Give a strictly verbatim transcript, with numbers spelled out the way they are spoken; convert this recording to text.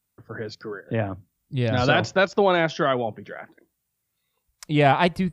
for his career. Yeah. Yeah. Now so. that's that's the one Astro I won't be drafting. Yeah, I do